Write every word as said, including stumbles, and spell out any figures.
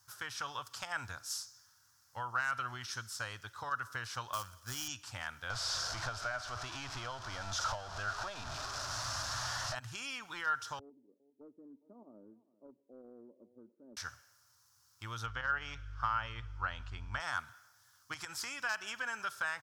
official of Candace. Or rather, we should say the court official of the Candace, because that's what the Ethiopians called their queen. And he, we are told, was in charge of all of her treasure. He was a very high-ranking man. We can see that even in the fact